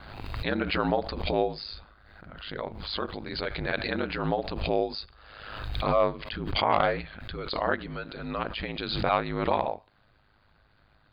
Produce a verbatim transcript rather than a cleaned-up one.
integer multiples, actually I'll circle these, I can add integer multiples of two pi to its argument and not change its value at all.